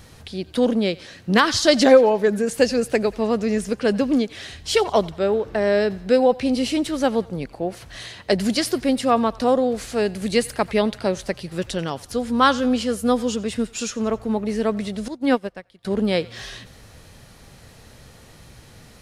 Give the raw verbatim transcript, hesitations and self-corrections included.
Taki turniej Nasze Dzieło, więc jesteśmy z tego powodu niezwykle dumni, się odbył. Było pięćdziesięciu zawodników, dwudziestu pięciu amatorów, dwudziestka piątka już takich wyczynowców. Marzy mi się znowu, żebyśmy w przyszłym roku mogli zrobić dwudniowy taki turniej.